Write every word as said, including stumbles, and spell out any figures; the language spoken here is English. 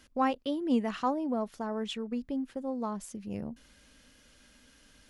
Why, Amy, the Halliwell flowers are weeping for the loss of you.